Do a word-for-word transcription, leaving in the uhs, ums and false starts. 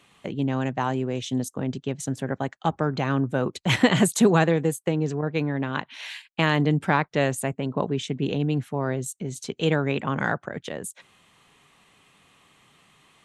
you know, an evaluation is going to give some sort of like up or down vote as to whether this thing is working or not. And in practice, I think what we should be aiming for is, is to iterate on our approaches.